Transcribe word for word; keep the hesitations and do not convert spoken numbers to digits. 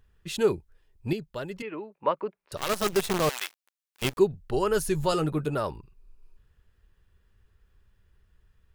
విష్ణు, నీ పనితీరు మాకు చాలా సంతోషంగా ఉంది! నీకు బోనస్ ఇవ్వాలనుకుంటున్నాం.